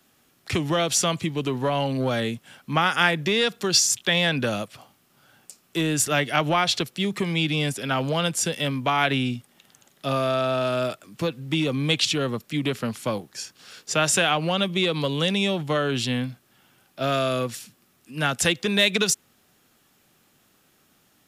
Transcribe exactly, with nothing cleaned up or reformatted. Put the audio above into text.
could rub some people the wrong way. My idea for stand-up is like I watched a few comedians and I wanted to embody, uh, but be a mixture of a few different folks. So I said I want to be a millennial version of, now take the negatives